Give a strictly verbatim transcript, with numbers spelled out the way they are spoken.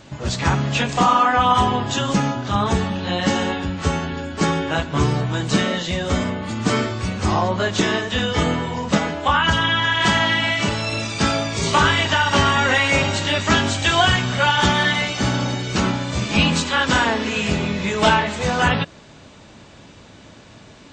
Was captured for all to compare. That moment is you, all that you do. But why, in spite of our age difference, do I cry? Each time I leave you, I feel like